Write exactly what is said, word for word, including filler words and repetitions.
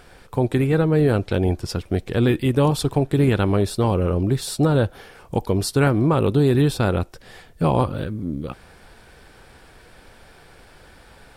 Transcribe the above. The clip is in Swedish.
konkurrerar man ju egentligen inte så mycket. Eller idag så konkurrerar man ju snarare om lyssnare och om strömmar. Och då är det ju så här att ja...